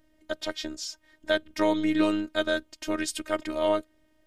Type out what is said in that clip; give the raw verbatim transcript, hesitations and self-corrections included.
attractions that draw millions other tourists to come to our